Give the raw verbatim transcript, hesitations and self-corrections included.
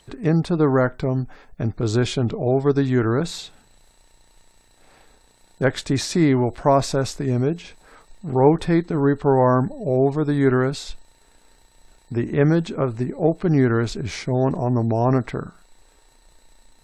into the rectum and positioned over the uterus. X T C will process the image, rotate the repro arm over the uterus. The image of the open uterus is shown on the monitor.